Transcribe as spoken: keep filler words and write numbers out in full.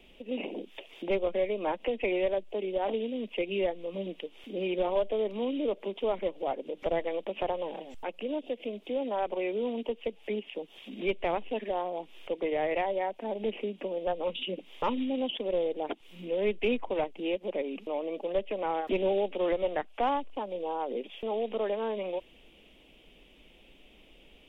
de correr y más, que enseguida la autoridad vino enseguida al momento y bajó a todo el mundo y los puso a resguardo para que no pasara nada. Aquí no se sintió nada porque yo vivo en un tercer piso y estaba cerrada porque ya era ya tardecito en la noche, más o menos sobre las nueve y pico, las diez por ahí. No, ningún lesionado y no hubo problema en las casas ni nada de eso, no hubo problema de ningún.